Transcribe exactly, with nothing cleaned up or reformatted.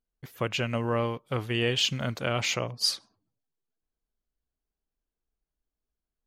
for general aviation and air shows.